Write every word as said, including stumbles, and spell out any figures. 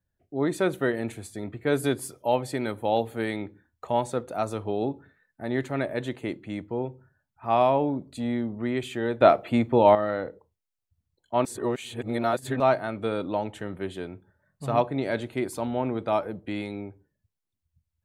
What you said is very interesting because it's obviously an evolving concept as a whole, and you're trying to educate people. How do you reassure that people are on and the long-term vision? So mm-hmm. how can you educate someone without it being